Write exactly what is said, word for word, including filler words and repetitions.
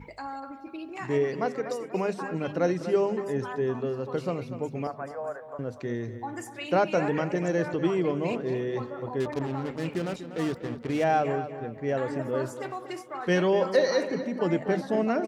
de, más que todo, como es una tradición, este, las personas un poco más mayores son las que tratan de mantener esto vivo, ¿no? Eh, porque como mencionas, ellos se han criado, se han criado haciendo esto. Pero este tipo de personas